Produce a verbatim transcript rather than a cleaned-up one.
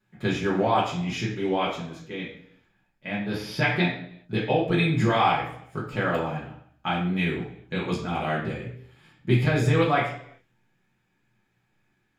because you're watching. You should be watching this game. And the second, the opening drive for Carolina, I knew it was not our day. Because they would like,